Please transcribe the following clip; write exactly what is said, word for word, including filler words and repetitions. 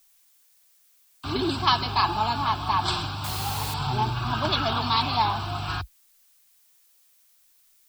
วิธีทาไปตามเขาละทาตามแล้วทำก็เห็นใครลงมาที่เรา